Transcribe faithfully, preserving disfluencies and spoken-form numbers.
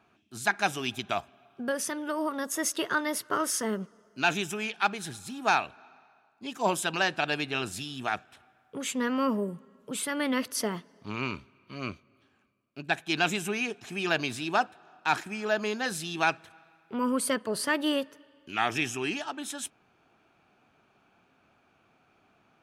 Zakazuji ti to. Byl jsem dlouho na cestě a nespal jsem. Nařizuji, abys zíval. Nikoho jsem léta neviděl zívat. Už nemohu. Už se mi nechce. Hmm, hmm. Tak ti nařizuji chvíle mi zívat a chvíle mi nezívat. Mohu se posadit? Nařizuji, aby ses